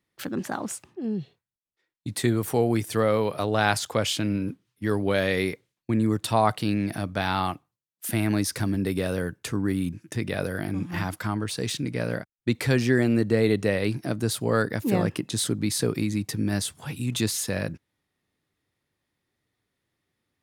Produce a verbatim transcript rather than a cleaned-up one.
for themselves. Mm. You two, before we throw a last question your way, when you were talking about families coming together to read together and mm-hmm. have conversation together, because you're in the day-to-day of this work, I feel yeah. like it just would be so easy to miss what you just said.